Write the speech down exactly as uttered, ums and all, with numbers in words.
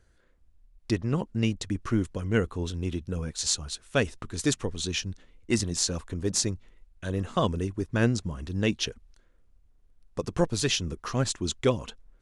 did not need to be proved by miracles and needed no exercise of faith, because this proposition is in itself convincing and in harmony with man's mind and nature. But the proposition that Christ was God